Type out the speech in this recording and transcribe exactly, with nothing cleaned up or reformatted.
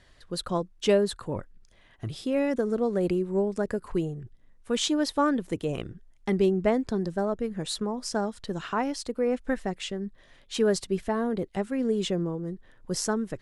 was called Joe's Court, and here the little lady ruled like a queen, for she was fond of the game, and being bent on developing her small self to the highest degree of perfection, she was to be found at every leisure moment with some